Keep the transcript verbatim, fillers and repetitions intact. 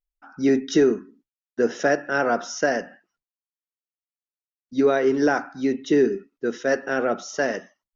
You too, the fat Arab said. You are in luck, you too, the fat Arab said.